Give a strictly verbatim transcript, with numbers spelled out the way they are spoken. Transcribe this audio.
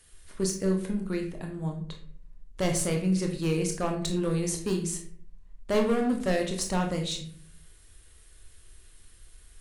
was ill from grief and want, their savings of years gone to lawyers' fees. They were on the verge of starvation.